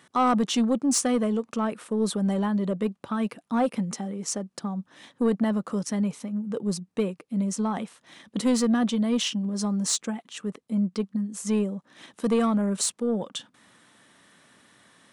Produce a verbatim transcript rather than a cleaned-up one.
"Ah, but you wouldn't say they looked like fools when they landed a big pike, I can tell you," said Tom, who had never caught anything that was big in his life, but whose imagination was on the stretch with indignant zeal for the honour of sport.